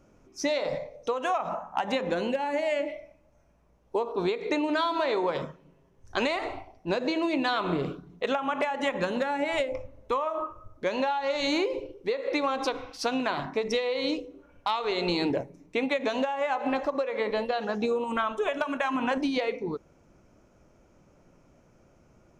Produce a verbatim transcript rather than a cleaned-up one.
છે તો જો આજે ગંગા હે કોઈક વ્યક્તિનું નામ હોય અને નદીનું નામ હે એટલા માટે આજે ગંગા હે તો ગંગા હે ઈ વ્યક્તિવાચક સંજ્ઞા કે જે ઈ આવે એની અંદર કેમ કે ગંગા હે આપને ખબર હે કે ગંગા નદીઓનું નામ છે એટલા માટે આમાં નદી આપ્યું